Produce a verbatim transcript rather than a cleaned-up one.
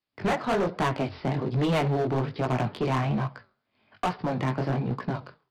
Meghallották egyszer, hogy milyen hóbortja van a királynak. Azt mondták az anyjuknak: